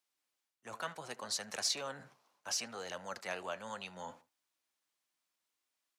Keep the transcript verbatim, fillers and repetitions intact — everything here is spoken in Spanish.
Los campos de concentración, haciendo de la muerte algo anónimo.